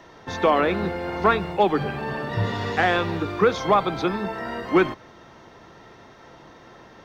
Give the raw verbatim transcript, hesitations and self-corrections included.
Starring Frank Overton and Chris Robinson with